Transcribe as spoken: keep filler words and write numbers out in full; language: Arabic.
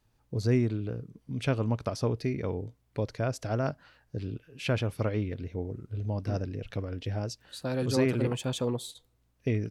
وزي مشغل مقطع صوتي أو بودكاست على الشاشة الفرعية اللي هو المود هذا اللي يركب على الجهاز. صار الجوال تقريبا شاشة ونص. إيه